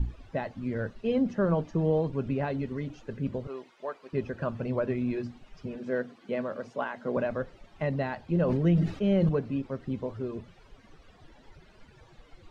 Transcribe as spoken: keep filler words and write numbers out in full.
that your internal tools would be how you'd reach the people who work with you at your company, whether you use Teams or Yammer or Slack or whatever, and that, you know, LinkedIn would be for people who